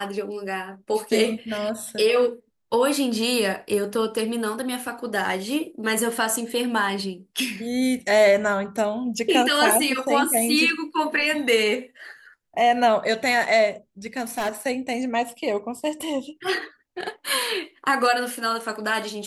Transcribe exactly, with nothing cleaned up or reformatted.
de algum lugar, porque Sim, nossa. eu, hoje em dia, eu tô terminando a minha faculdade, mas eu faço enfermagem. E, é, não, então, de Então, assim, cansaço, eu você entende. consigo compreender. É, não, eu tenho, é, de cansaço, você entende mais que eu, com certeza. Agora, no final da faculdade, a gente